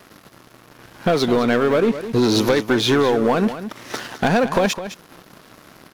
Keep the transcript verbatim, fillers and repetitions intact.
How's it going, everybody? This is Viper zero one. I had a question.